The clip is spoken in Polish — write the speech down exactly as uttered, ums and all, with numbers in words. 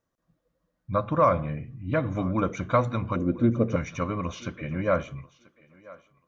Naturalnie, jak w ogóle przy każdym choćby tylko częściowym rozszczepieniu jaźni